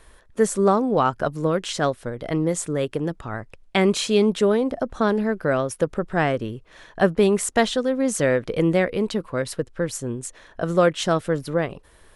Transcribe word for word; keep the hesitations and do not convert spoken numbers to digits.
this long walk of Lord Shelford and Miss Lake in the park, and she enjoined upon her girls the propriety of being specially reserved in their intercourse with persons of Lord Shelford's rank.